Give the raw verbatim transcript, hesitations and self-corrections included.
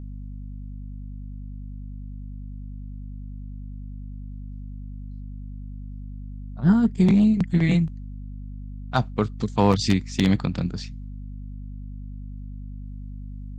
Ah, qué bien, qué bien. Ah, por, por favor, sí, sígueme contando, sí.